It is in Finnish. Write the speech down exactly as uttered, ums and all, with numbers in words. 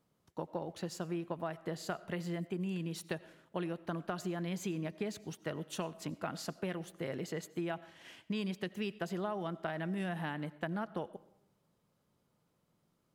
kokouksessa viikonvaihteessa presidentti Niinistö oli ottanut asian esiin ja keskustellut Scholzin kanssa perusteellisesti. Ja Niinistö twiittasi lauantaina myöhään, että NATO